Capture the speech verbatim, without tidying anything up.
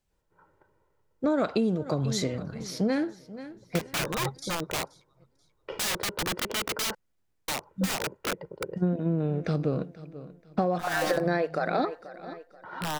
ならいいのかもしれないですね。えっとなんかちょっとだけ聞いてください。まあ OK ってことですね。うんうん、多分パワハラじゃないから。はい。